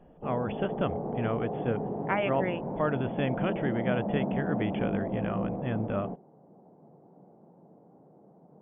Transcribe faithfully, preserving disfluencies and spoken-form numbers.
our system. You know, it's a, I we're agree. all part of the same country. We got to take care of each other, you know, and, and uh,